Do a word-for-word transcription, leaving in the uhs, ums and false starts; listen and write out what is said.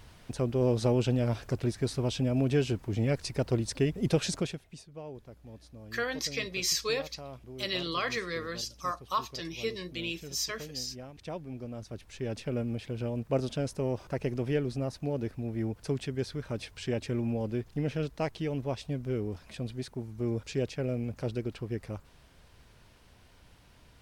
co do założenia Katolickiego Stowarzyszenia Młodzieży, później Akcji Katolickiej i to wszystko się wpisywało tak mocno. Currents can be swift and in larger rivers are often hidden beneath the surface. Ja chciałbym go nazwać przyjacielem. Myślę, że on bardzo często, tak jak do wielu z nas młodych mówił, co u ciebie słychać, przyjacielu młody. I myślę, że taki on właśnie był. Ksiądz biskup był przyjacielem każdego człowieka.